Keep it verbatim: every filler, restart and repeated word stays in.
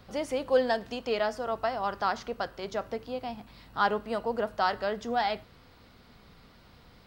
जैसे कुल नकदी तेरह सौ रुपए और ताश के पत्ते जब्त किए गए हैं। आरोपियों को गिरफ्तार कर जुआ एक्ट